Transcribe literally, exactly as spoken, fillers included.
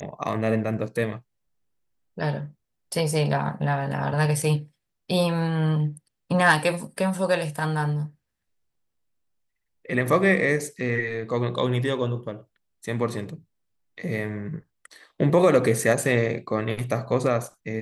ahondar en tantos temas. Claro. Sí, sí, la, la, la verdad que sí. Y, mm, y nada, ¿qué, qué enfoque le están dando? El enfoque es eh, cogn- cognitivo-conductual, cien por ciento. Eh, un poco lo que se hace con estas cosas